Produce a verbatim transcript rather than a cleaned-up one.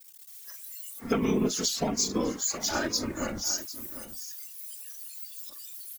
The moon is responsible for tides on Earth.